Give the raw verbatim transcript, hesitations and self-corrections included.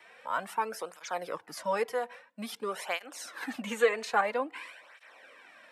anfangs und wahrscheinlich auch bis heute nicht nur Fans dieser Entscheidung.